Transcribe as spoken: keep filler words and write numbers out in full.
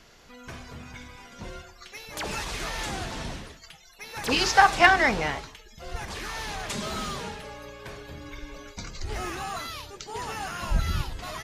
Will you stop countering that?